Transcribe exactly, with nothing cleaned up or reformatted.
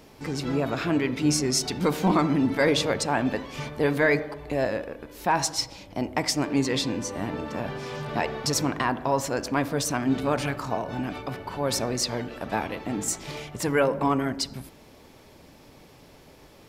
Because we have a hundred pieces to perform in a very short time, but they're very uh, fast and excellent musicians. And uh, I just want to add also, it's my first time in Dvorak Hall, and I've of course always heard about it, and it's, it's a real honor to perform.